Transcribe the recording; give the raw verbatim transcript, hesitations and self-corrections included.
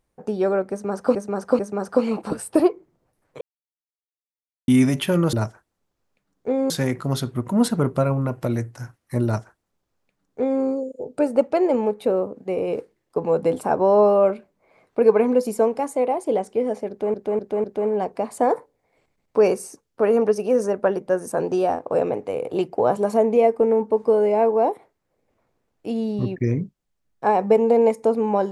Y yo creo que es más, co- es más, co- es más como postre. Y de hecho no sé helada. Mm, No sé cómo se, pre- cómo se prepara una paleta helada. mm, pues depende mucho de como del sabor. Porque, por ejemplo, si son caseras y las quieres hacer tú en, tú en, tú en, tú en la casa, pues, por ejemplo, si quieres hacer paletas de sandía, obviamente licúas la sandía con un poco de agua y Ok. ah, venden estos moldes